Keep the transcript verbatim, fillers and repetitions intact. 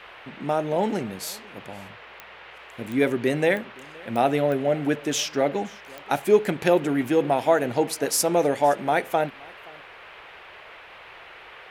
my loneliness upon. Have you ever been there? Am I the only one with this struggle? I feel compelled to reveal my heart in hopes that some other heart might find